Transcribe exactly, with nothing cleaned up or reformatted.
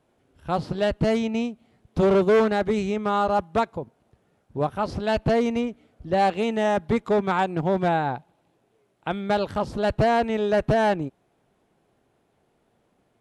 خصلتين ترضون بهما ربكم وخصلتين لا غنى بكم عنهما. أما الخصلتان اللتان